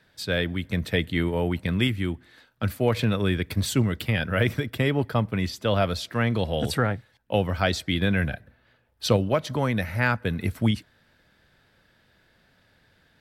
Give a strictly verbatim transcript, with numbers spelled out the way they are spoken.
say, we can take you or we can leave you. Unfortunately, the consumer can't, right? The cable companies still have a stranglehold That's right. over high-speed internet. So what's going to happen if we